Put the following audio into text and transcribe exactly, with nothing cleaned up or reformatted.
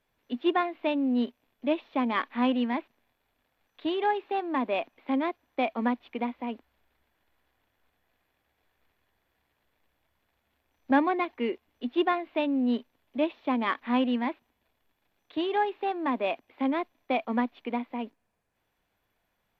いちばん線に列車が入ります。黄色い線まで下がってお待ちください。まもなくいちばん線に列車が入ります。黄色い線まで下がってお待ちください。